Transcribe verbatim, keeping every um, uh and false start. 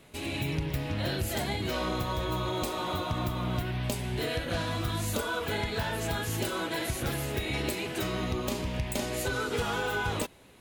El Señor derrama sobre las naciones su espíritu, su gloria.